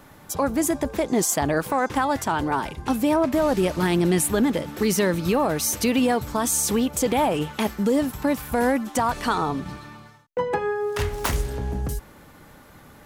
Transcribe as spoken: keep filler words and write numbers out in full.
or visit the fitness center for a Peloton ride. Availability at Langham is limited. Reserve your Studio Plus suite today at live preferred dot com.